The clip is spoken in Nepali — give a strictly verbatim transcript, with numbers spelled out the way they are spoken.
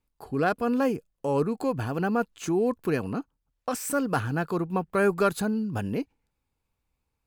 खुलापनलाई अरूको भावनामा चोट पुऱ्याउन असल बहानाको रूपमा प्रयोग गर्छन् भन्ने?